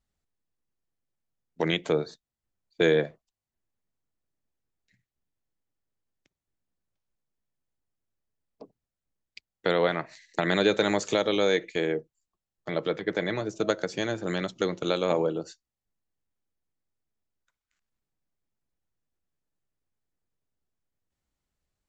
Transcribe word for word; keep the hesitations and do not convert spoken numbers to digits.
Bonitos. Sí. Pero bueno, al menos ya tenemos claro lo de que con la plata que tenemos estas vacaciones, al menos preguntarle a los abuelos.